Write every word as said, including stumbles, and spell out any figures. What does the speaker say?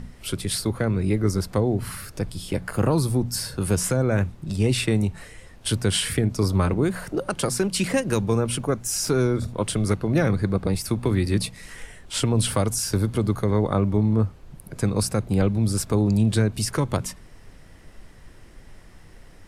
Przecież słuchamy jego zespołów takich jak Rozwód, Wesele, Jesień, czy też Święto Zmarłych, no a czasem cichego, bo na przykład, o czym zapomniałem chyba Państwu powiedzieć, Szymon Szwarc wyprodukował album, ten ostatni album zespołu Ninja Episkopat.